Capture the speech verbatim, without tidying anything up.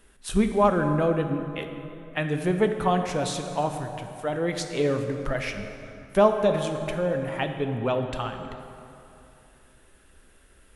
Sweetwater noted it, and the vivid contrast it offered to Frederick's air of depression, felt that his return had been well timed.